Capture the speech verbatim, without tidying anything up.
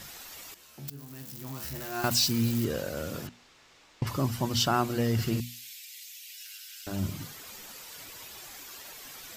op dit moment de jonge generatie, uh, overkant van de samenleving. Uh,